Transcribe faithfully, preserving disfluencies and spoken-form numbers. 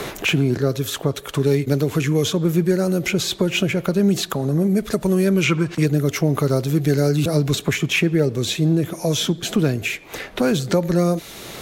czyli rady, w skład której będą wchodziły osoby wybierane przez społeczność akademicką. No my, my proponujemy, żeby jednego członka rady wybierali albo spośród siebie, albo z innych osób studenci. To jest dobra